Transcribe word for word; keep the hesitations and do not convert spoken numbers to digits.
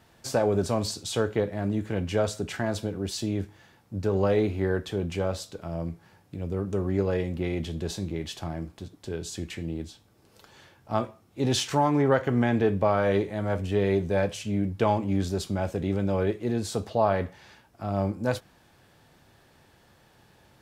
That with its own circuit, and you can adjust the transmit receive delay here to adjust um, you know, the, the relay engage and disengage time to, to suit your needs. Um, it is strongly recommended by M F J that you don't use this method, even though it, it is supplied. Um, that's